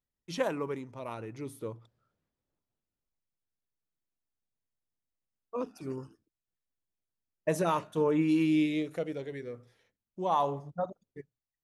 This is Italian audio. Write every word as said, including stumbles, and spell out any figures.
Licello per imparare, giusto? Ottimo. Esatto, i... capito, capito. Wow.